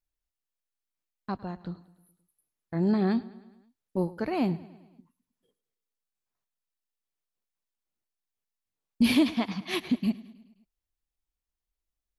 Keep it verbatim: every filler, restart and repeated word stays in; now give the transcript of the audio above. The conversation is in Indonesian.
Apa tuh? Renang? Oh, keren.